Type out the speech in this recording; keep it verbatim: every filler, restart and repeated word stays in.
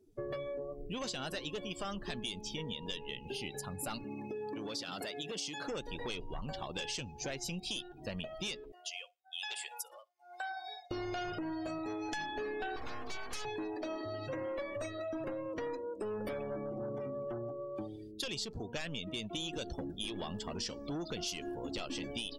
如果想要在一个地方看遍千年的人世沧桑，如果想要在一个时刻体会王朝的盛衰兴替，在缅甸只有一个选择。这里是蒲甘，缅甸第一个统一王朝的首都，更是佛教圣地。